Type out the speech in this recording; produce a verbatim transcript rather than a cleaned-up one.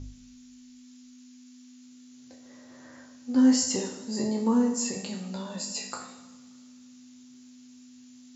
настя занимается гимнастикой